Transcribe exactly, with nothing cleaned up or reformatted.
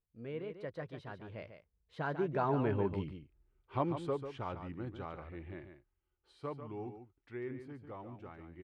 میرے چچا کی شادی ہے، شادی گاؤں میں ہوگی۔ ہم سب شادی میں جا رہے ہیں، سب لوگ ٹرین سے گاؤں جائیں گے۔